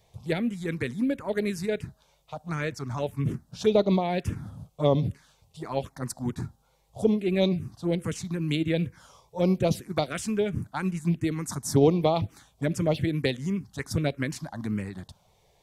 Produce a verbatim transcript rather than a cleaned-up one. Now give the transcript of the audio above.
Wir haben die hier in Berlin mit organisiert, hatten halt so einen Haufen Schilder gemalt, ähm, die auch ganz gut rumgingen, so in verschiedenen Medien. Und das Überraschende an diesen Demonstrationen war, wir haben zum Beispiel in Berlin sechshundert Menschen angemeldet.